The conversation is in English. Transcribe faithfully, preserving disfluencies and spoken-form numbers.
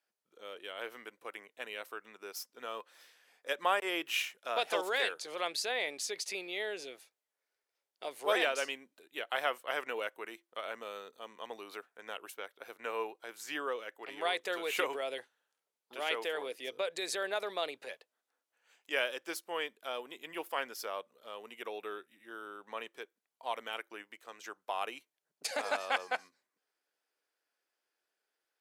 Uh, yeah, I haven't been putting any effort into this. No, at my age, uh, but the rent is what I'm saying. Sixteen years of of rent. Well, yeah, I mean, yeah, I have I have no equity. I'm a I'm I'm a loser in that respect. I have no I have zero equity. I'm right there with show, you, brother. Right there with it, you. So. But is there another money pit? Yeah, at this point, uh, when you, and you'll find this out uh, when you get older, your money pit automatically becomes your body. Um,